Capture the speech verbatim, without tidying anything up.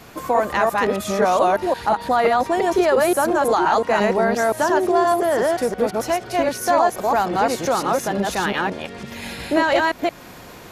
For an advanced stroke, apply plenty of sunblock and wear sunglasses to protect yourself from a strong sunshine. Now,